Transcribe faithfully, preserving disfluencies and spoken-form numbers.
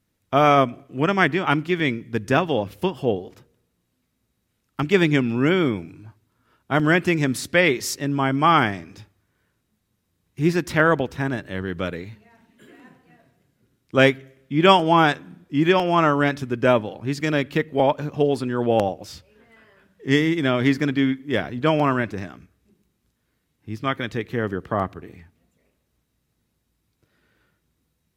Um, what am I doing? I'm giving the devil a foothold. I'm giving him room. I'm renting him space in my mind. He's a terrible tenant, everybody. Yeah, yeah, yeah. Like, you don't want you don't want to rent to the devil. He's going to kick wall, holes in your walls. He, you know, he's going to do, yeah, you don't want to rent to him. He's not going to take care of your property.